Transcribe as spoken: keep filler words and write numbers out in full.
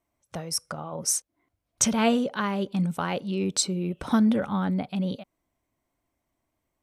those goals. Today, I invite you to ponder on any